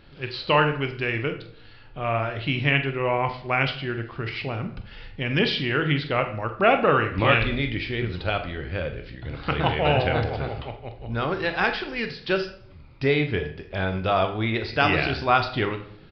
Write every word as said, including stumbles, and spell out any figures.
It started with David. Uh, he handed it off last year to Chris Schlemp, and this year he's got Mark Bradbury. Mark, you need to shave the top of your head if you're going to play David Templeton. No, actually, it's just David, and uh, we established yeah. this last year.